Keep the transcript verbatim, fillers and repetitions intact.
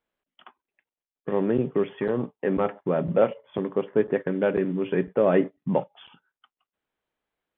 Romain Grosjean e Mark Webber sono costretti a cambiare il musetto ai "box".